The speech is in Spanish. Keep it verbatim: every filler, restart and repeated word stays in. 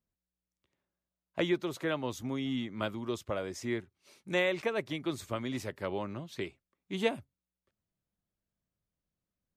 Hay otros que éramos muy maduros para decir, Nel, cada quien con su familia y se acabó, ¿no? Sí, y ya.